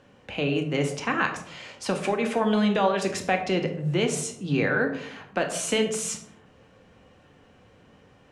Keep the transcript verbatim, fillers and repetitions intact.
pay this tax. So forty-four million dollars expected this year, but since